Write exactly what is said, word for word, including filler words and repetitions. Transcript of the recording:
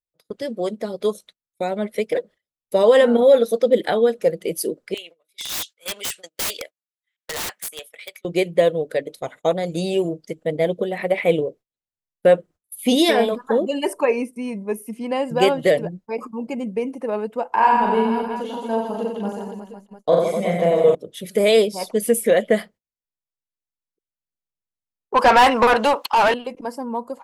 هتتخطب وأنت هتخطب، فاهمة الفكرة؟ فهو لمّا آه. هو اللي خطب الأول كانت it's okay ما فيش هي مش متضايقة، بالعكس هي فرحت له جدًا وكانت فرحانة ليه وبتتمنى له كل حاجة حلوة. ففي أوكي، دول علاقات دول ناس كويسين، بس في ناس بقى مش بتبقى جدًا. كويسة، ممكن البنت تبقى بتوقّع ما بين نفس الشخص اللي هو خاطبها مثلًا. آه دي سمعتها برضه، ما شُفتهاش بس سمعتها. وكمان برضه هاقول لِك مثلًا موقف